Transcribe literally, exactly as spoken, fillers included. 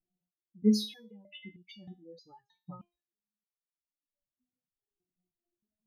This turned out to be Chandler's last fight.